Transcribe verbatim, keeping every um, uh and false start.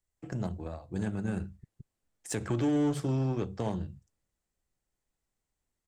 끝난 거야. 왜냐면은 진짜 교도소였던